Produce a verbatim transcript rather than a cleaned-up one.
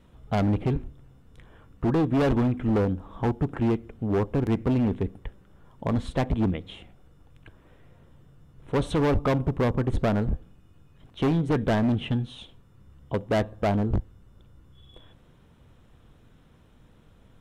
I am Nikhil. Today we are going to learn how to create water rippling effect on a static image. First of all, come to Properties panel, change the dimensions of that panel.